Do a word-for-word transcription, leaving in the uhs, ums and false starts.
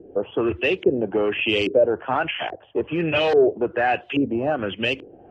or so that they can negotiate better contracts. If you know that that P B M is making